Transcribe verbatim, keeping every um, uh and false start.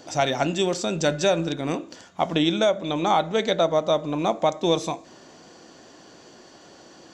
Sorry அஞ்சு வருஷம் ஜட்ஜாக இருந்திருக்கணும். அப்படி இல்லை அப்படின்னம்னா அட்வொகேட்டாக பார்த்தா அப்படின்னம்னா பத்து வருஷம்